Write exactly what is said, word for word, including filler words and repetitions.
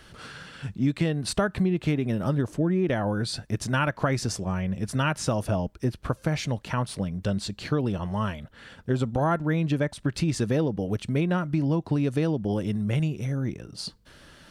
You can start communicating in under forty-eight hours. It's not a crisis line. It's not self-help. It's professional counseling done securely online. There's a broad range of expertise available, which may not be locally available in many areas.